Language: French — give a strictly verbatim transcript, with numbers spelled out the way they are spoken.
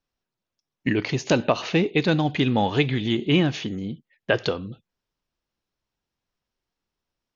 Le cristal parfait est un empilement régulier et infini d'atomes.